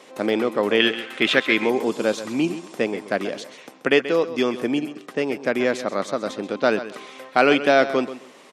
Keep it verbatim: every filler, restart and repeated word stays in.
Tamén no Caurel, que xa queimou outras mil cen hectáreas. Preto de once mil cen hectáreas arrasadas en total. A loita contra